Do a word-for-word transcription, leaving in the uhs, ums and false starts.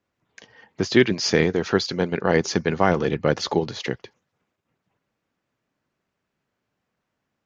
The students say their First Amendment rights had been violated by the school district.